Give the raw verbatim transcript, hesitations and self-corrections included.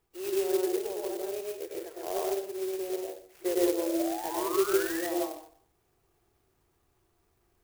ایدئولوژی به عنوان یک افتخار می‌بینه که سومین طلب دنیا